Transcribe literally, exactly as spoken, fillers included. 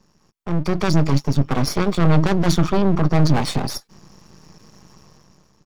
En totes aquestes operacions la unitat va sofrir importants baixes.